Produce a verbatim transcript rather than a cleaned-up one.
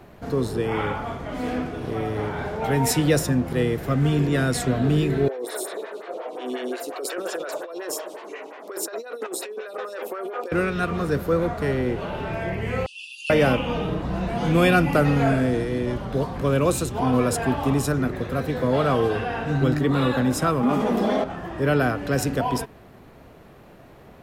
de eh, rencillas entre familias o amigos y situaciones en las cuales pues salía a relucir el arma de fuego, pero eran armas de fuego que vaya, no eran tan eh, poderosas como las que utiliza el narcotráfico ahora o, o el crimen organizado, ¿no? Era la clásica pistola